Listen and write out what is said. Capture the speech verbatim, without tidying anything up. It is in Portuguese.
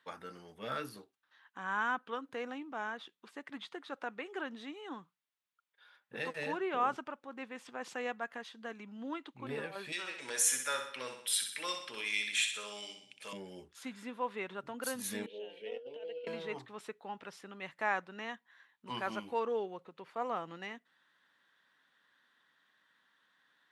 Guardando no vaso? Ah, plantei lá embaixo. Você acredita que já está bem grandinho? Eu tô É, é, pô. curiosa para poder ver se vai sair abacaxi dali, muito Minha curiosa. filha, mas se tá plan se plantou e eles estão estão Se desenvolveram, já estão se grandinhos já, já tá daquele jeito que desenvolvendo. você compra, assim, no mercado, né, no caso a Uhum. coroa que eu tô falando, né.